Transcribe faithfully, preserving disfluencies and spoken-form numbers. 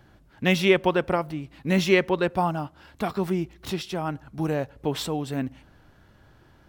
nežije podle pravdy, nežije podle Pána, takový křesťan bude posouzen.